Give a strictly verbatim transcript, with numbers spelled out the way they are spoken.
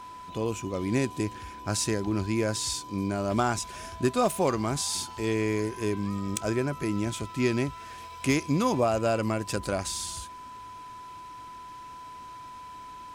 todo su gabinete hace algunos días nada más. De todas formas, eh, eh, Adriana Peña sostiene que no va a dar marcha atrás.